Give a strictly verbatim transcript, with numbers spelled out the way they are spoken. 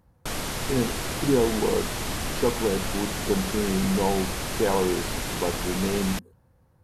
In an ideal world, chocolate would contain no calories but remain